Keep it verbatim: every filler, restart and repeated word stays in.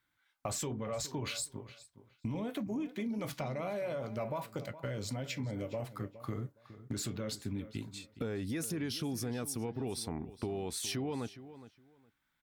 особо роскошеству. Но это будет именно вторая добавка, такая значимая добавка к государственной пенсии. Если решил заняться вопросом, то с чего начать?